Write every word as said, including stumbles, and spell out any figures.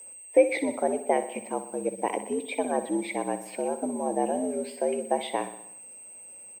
فکر میکنید در کتاب‌های بعدی چقدر میشود سراغ مادران روستایی و شهر